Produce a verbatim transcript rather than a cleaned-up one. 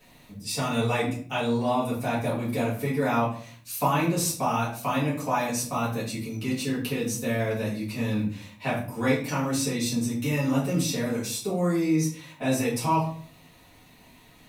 Shauna, like, I love the fact that we've got to figure out, find a spot, find a quiet spot that you can get your kids there, that you can have great conversations. Again, let them share their stories as they talk